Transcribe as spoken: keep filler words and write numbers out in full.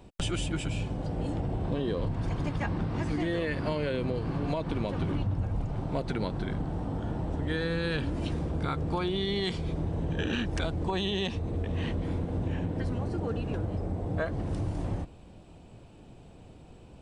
よしよしよしよし。いいよ。来た来た来た。すげえ。あ、いやいや、もう待ってる待ってる。待ってる待ってる。すげえ。かっこいい。かっこいい。私もうすぐ降りるよね。え？